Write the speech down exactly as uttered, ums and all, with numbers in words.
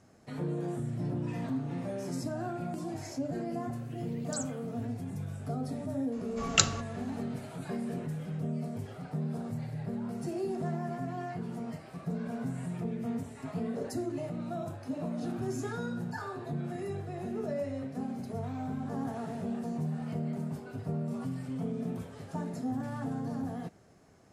Tous les mots que je peux entendre murmurer par toi, par toi.